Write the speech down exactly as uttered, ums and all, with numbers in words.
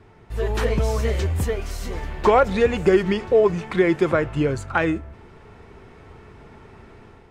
No hesitation. God really gave me all these creative ideas. I